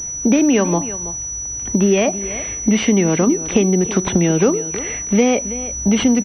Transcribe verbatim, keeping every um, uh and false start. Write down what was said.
demiyor mu diye düşünüyorum, kendimi tutmuyorum ve düşündük